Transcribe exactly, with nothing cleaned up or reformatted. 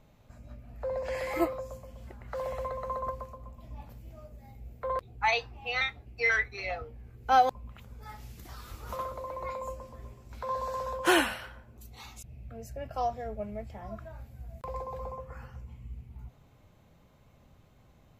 I can't hear you. Oh. I'm just gonna call her one more time.